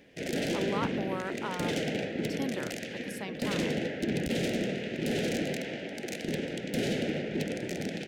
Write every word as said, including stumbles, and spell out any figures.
a lot more um, tender at the same time.